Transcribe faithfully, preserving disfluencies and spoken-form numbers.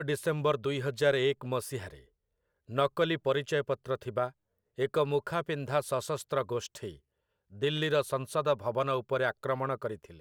December ଦୁଇହଜାର ଏକ ମସିହାରେ, ନକଲି ପରିଚୟପତ୍ର ଥିବା ଏକ ମୁଖାପିନ୍ଧା ସଶସ୍ତ୍ର ଗୋଷ୍ଠୀ ଦିଲ୍ଲୀର ସଂସଦ ଭବନ ଉପରେ ଆକ୍ରମଣ କରିଥିଲେ ।